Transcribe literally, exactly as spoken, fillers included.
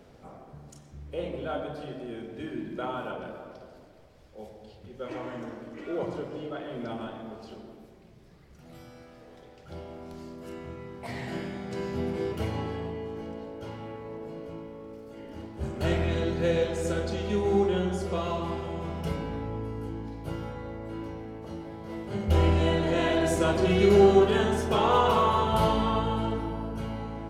Änglar betyder ju budbärare. Och vi behöver återuppliva änglarna i vår tro. Ängel hälsar till jordens barn. Ängel hälsar till jordens barn.